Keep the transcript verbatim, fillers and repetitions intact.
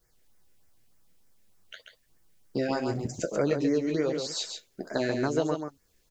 Yani öyle diyebiliyoruz. Ee, ne zaman